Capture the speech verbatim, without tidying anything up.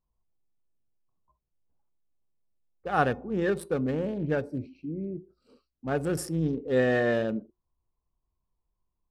Cara, conheço também, já assisti, mas assim, é,